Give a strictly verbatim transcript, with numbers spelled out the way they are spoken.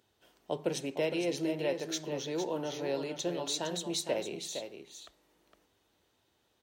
El presbiteri és l'indret exclusiu on es realitzen els Sants Misteris.